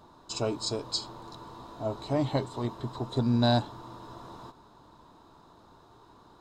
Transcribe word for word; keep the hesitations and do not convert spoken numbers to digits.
demonstrates it. Okay, hopefully people can uh,